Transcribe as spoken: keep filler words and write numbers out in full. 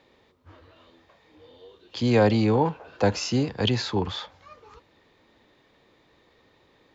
киа рио такси ресурс